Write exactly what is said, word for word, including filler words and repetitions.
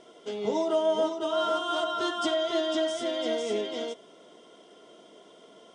हुरों